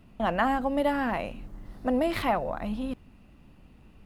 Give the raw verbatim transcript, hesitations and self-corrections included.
หน้าก็ไม่ได้มันไม่แข็งไอ้ที่